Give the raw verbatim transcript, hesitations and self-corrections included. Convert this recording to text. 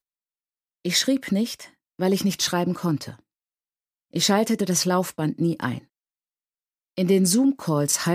Ich schrieb nicht, weil ich nicht schreiben konnte. Ich schaltete das Laufband nie ein. In den Zoom-Calls